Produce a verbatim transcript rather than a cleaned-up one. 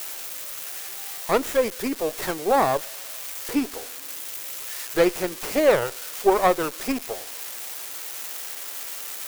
Unsaved people can love people. They can care for other people.